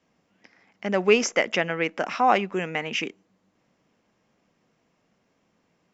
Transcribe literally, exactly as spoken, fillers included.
and the waste that generated, how are you going to manage it?